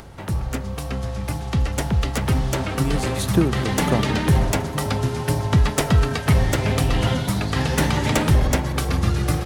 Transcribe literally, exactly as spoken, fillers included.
music studio dot com